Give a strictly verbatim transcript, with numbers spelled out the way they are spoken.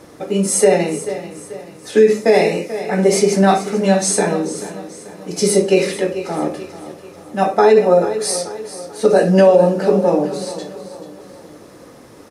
been saved through faith, and this is not from yourselves. It is a gift of God, not by works, so that no one can boast.